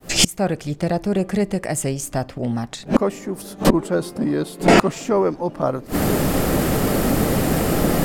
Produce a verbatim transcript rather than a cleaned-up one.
Historyk literatury, krytyk, eseista, tłumacz. Kościół współczesny jest kościołem opartym